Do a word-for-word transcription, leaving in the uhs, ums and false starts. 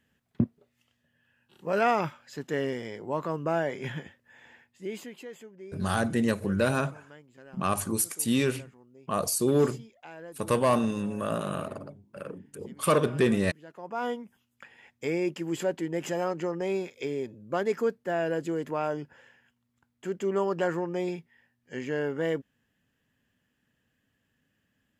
Voilà, c'était welcome by. معاه الدنيا كلها، معاه فلوس كتير، معاه قصور، فطبعا آه، خرب الدنيا. Et qui vous souhaite une excellente journée et une bonne écoute à Radio Étoile. Tout au long de la journée, je vais